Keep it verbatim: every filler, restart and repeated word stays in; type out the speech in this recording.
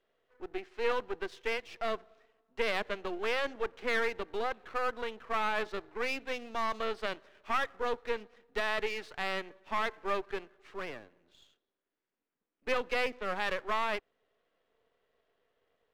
would be filled with the stench of death, and the wind would carry the blood-curdling cries of grieving mamas and heartbroken daddies and heartbroken friends. Bill Gaither had it right